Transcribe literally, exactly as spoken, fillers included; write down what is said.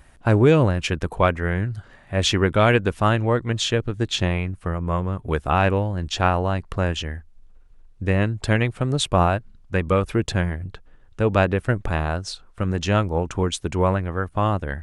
"I will," answered the quadroon, as she regarded the fine workmanship of the chain for a moment with idle and childlike pleasure. Then, turning from the spot, they both returned, though by different paths, from the jungle towards the dwelling of her father.